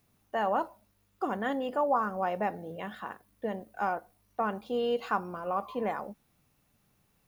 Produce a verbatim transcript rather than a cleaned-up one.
แต่ว่าก่อนหน้านี้ก็วางไว้แบบนี้อะค่ะ เดือน เอ่อ ตอนที่ทำมารอบที่แล้ว